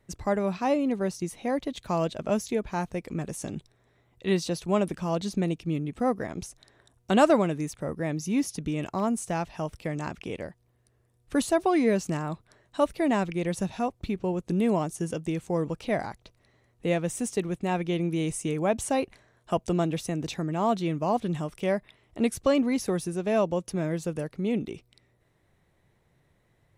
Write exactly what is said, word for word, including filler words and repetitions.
is part of Ohio University's Heritage College of Osteopathic Medicine. It is just one of the college's many community programs. Another one of these programs used to be an on-staff healthcare navigator. For several years now, healthcare navigators have helped people with the nuances of the Affordable Care Act. They have assisted with navigating the A C A website, helped them understand the terminology involved in healthcare, and explained resources available to members of their community.